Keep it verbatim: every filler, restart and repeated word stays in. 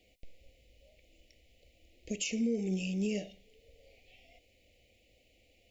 почему мне не